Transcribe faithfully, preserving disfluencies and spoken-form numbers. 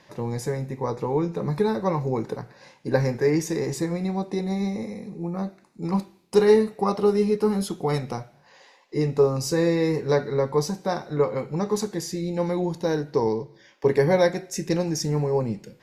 un ese veinticuatro Ultra, más que nada con los Ultra. Y la gente dice, ese mínimo tiene una, unos tres, cuatro dígitos en su cuenta. Entonces, la, la cosa está, lo- una cosa que sí no me gusta del todo, porque es verdad que sí tiene un diseño muy bonito,